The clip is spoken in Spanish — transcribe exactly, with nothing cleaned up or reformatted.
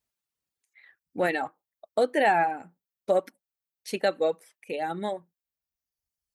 Bueno, otra pop, chica pop que amo